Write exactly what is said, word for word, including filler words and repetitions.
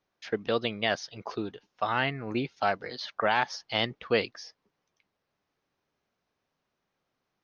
For building nests include fine leaf fibers, grass, and twigs.